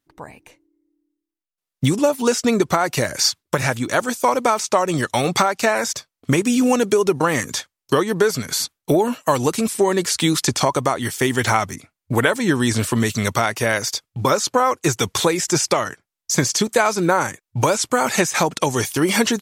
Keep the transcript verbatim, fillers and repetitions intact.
break. You love listening to podcasts, but have you ever thought about starting your own podcast? Maybe you want to build a brand, grow your business, or are looking for an excuse to talk about your favorite hobby. Whatever your reason for making a podcast, Buzzsprout is the place to start. Since two thousand nine, Buzzsprout has helped over three hundred